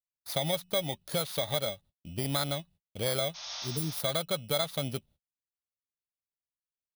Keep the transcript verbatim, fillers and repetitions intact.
ସମସ୍ତ ମୁଖ୍ୟ ସହର ବିମାନ, ରେଳ ଏବଂ ସଡ଼କ ଦ୍ୱାରା ସଂଯୁକ୍ତ।